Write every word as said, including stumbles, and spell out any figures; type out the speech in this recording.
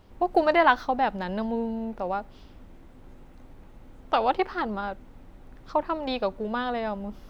ว่ากูไม่ได้รักเขาแบบนั้นนะมึงแต่ว่าแต่ว่าที่ผ่านมาเขาทำดีกับกูมากเลยอ่ะมึง